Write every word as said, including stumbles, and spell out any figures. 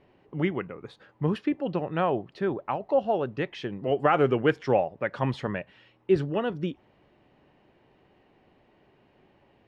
we would know this. Most people don't know, too. Alcohol addiction, well, rather the withdrawal that comes from it, is one of the